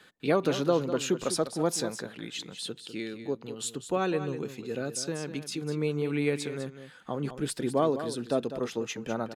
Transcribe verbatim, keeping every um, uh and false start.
Я вот ожидал небольшую просадку в оценках лично. Все-таки год не выступали, новая федерация объективно менее влиятельная, а у них плюс три балла к результату прошлого чемпионата